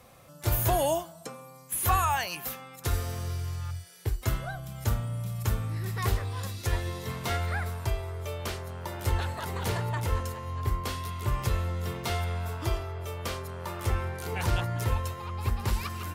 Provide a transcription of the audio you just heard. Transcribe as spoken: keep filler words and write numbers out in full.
Four, five.